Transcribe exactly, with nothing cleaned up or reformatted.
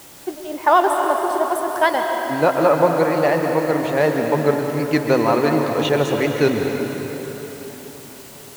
الحوار بس ما تكونش نفسها اتخنق. لا لا بنجر ايه اللي عادي؟ البنجر مش عادي، البنجر ده تقيل جدا، العربيه دي بتبقى شايله سبعين طن.